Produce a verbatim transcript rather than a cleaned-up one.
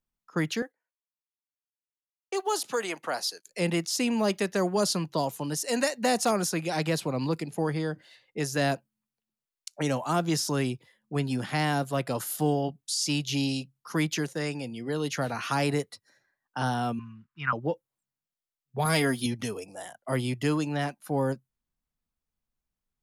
creature. It was pretty impressive, and it seemed like that there was some thoughtfulness, and that that's honestly, I guess, what I'm looking for here is that, you know, obviously when you have like a full C G creature thing and you really try to hide it, um, you know, what? Why are you doing that? Are you doing that for